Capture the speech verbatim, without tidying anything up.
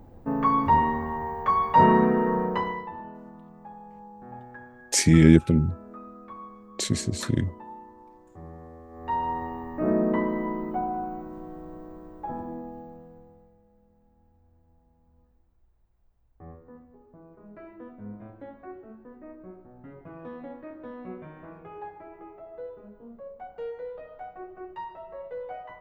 Sí, ella también. Sí, sí, sí.